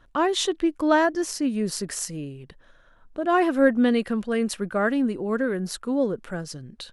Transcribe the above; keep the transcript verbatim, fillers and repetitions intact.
I should be glad to see you succeed, but I have heard many complaints regarding the order in school at present.